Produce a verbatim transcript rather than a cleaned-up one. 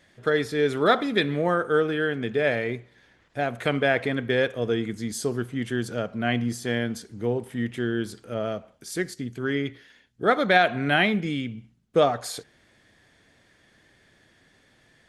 Prices were up even more earlier in the day, have come back in a bit, although you can see silver futures up ninety cents, gold futures up sixty-three. We're up about ninety bucks